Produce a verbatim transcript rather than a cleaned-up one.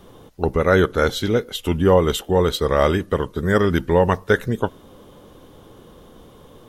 Operaio tessile, studiò alle scuole serali per ottenere il diploma tecnico